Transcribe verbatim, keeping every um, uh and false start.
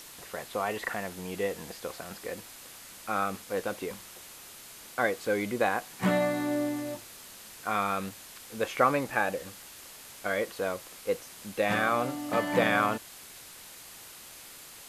the fret. So I just kind of mute it and it still sounds good. Um, but it's up to you. Alright, so you do that. Um, the strumming pattern. Alright, so it's down, up, down.